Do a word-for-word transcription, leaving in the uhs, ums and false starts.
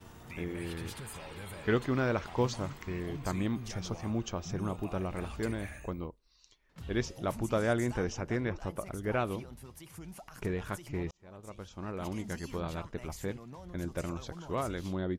Eh, creo que una de las cosas que también se asocia mucho a ser una puta en las relaciones es cuando eres la puta de alguien, te desatiende hasta tal grado que dejas que sea la otra persona la única que pueda darte placer en el terreno sexual. Es muy habitual